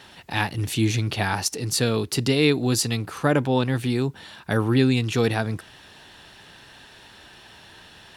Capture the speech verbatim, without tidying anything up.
at InfusionCast. And so today was an incredible interview. I really enjoyed having